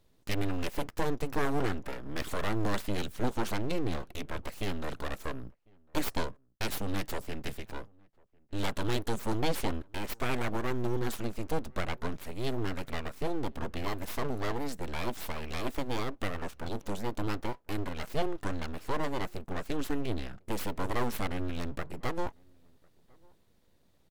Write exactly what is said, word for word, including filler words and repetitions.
Tienen un efecto anticoagulante, mejorando así el flujo sanguíneo y protegiendo el corazón. Esto es un hecho científico. La Tomato Foundation está elaborando una solicitud para conseguir una declaración de propiedades saludables de la EFSA y la F D A para los productos de tomate en relación con la mejora de la circulación sanguínea, que se podrá usar en el empaquetado